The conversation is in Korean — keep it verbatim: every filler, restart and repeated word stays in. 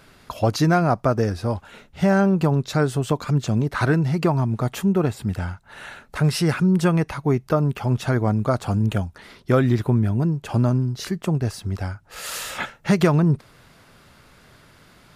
거진항 앞바다에서 해양경찰 소속 함정이 다른 해경함과 충돌했습니다. 당시 함정에 타고 있던 경찰관과 전경 열일곱 명은 전원 실종됐습니다. 해경은